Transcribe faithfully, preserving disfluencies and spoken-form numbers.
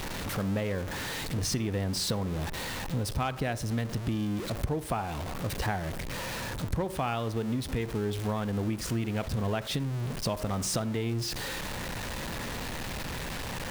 from mayor in the city of Ansonia. And this podcast is meant to be a profile of Tarek. A profile is what newspapers run in the weeks leading up to an election. It's often on Sundays.